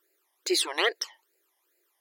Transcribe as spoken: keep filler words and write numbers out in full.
Dissonant.